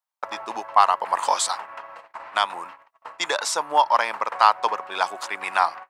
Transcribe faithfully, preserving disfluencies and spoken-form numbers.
di tubuh para pemerkosa. Namun, tidak semua orang yang bertato berperilaku kriminal.